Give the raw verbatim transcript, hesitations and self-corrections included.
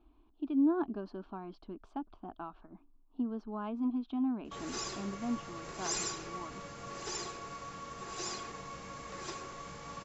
He did not go so far as to accept that offer. He was wise in his generation, and eventually got his reward.